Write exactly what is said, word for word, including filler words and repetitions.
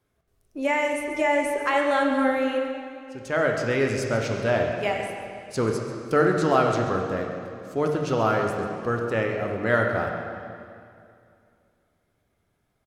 Yes, yes, I love Maureen. So Tara, today is a special day. Yes. So it's third of July was your birthday. fourth of July is the birthday of America.